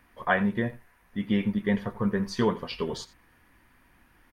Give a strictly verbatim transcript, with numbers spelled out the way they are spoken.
einige, die gegen die Genfer Konvention verstoßen.